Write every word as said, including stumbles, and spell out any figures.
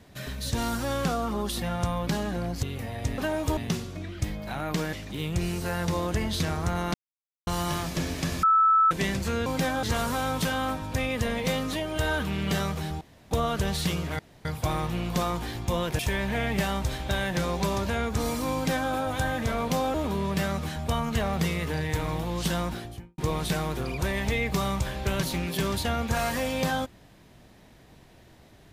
小小的结，它会印在我脸上。辫子姑娘长长，你的眼睛亮亮，我的心儿慌慌，我的缺氧。哎呦，我的姑娘，哎呦，我姑娘，忘掉你的忧伤，破晓的微光，热情就像太阳。